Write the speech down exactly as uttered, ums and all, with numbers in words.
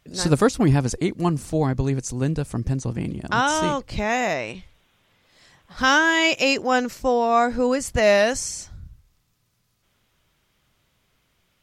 So the first one we have is eight one four. I believe it's Linda from Pennsylvania. Let's okay. See. Hi, eight one four. Who is this?